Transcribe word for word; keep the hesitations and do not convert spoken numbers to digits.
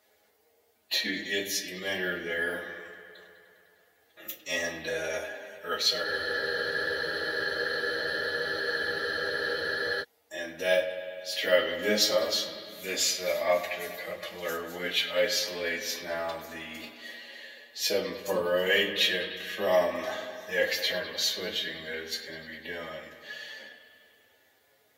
to its emitter there, and uh, or sorry, and that's driving this also this uh, optocoupler, which isolates now the seven four oh eight chip from the external switching that it's going to be doing.